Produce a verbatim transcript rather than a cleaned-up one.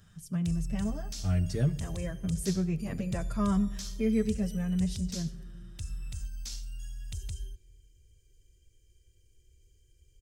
My name is Pamela. I'm Tim. And we are from super good camping dot com. We are here because we're on a mission to